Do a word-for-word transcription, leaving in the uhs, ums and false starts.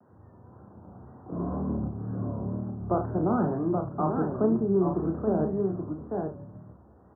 But for Lion, but for after Lion, twenty years of research,